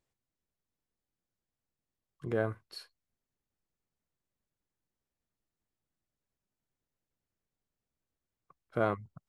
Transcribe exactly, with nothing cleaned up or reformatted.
جامد. فاهم.